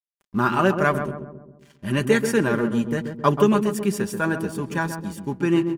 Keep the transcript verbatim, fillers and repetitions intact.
Má ale pravdu. Hned jak se narodíte, automaticky se stanete součástí skupiny